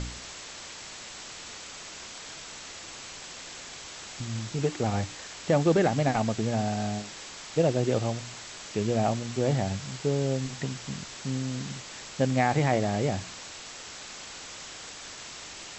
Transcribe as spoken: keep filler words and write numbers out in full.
Ừ, không biết lời. Thế ông cứ biết làm thế nào mà tự nhiên là biết là danh diệu không? Kiểu như là ông cứ ấy hả? Cứ ngân nga thế hay là ấy à?